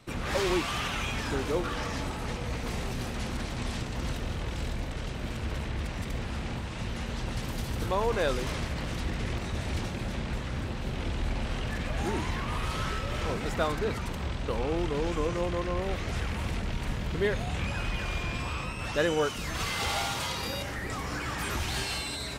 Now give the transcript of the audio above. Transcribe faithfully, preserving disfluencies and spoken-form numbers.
Oh wait, there we go. Come on, Ellie. Ooh. Oh, let's down this. No, no, no, no, no, no. Come here. That didn't work.